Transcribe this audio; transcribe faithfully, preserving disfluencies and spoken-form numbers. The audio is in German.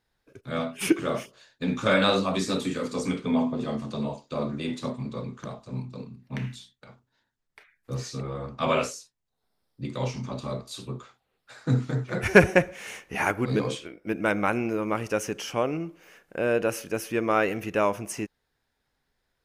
Ja, klar. In Köln also habe ich es natürlich öfters mitgemacht, weil ich einfach dann auch da gelebt habe und dann, klar, dann, dann und ja, das, äh, aber das liegt auch schon ein paar Tage zurück. Ja, gut, War ich auch schon. mit, mit meinem Mann so mache ich das jetzt schon, äh, dass, dass wir mal irgendwie da auf den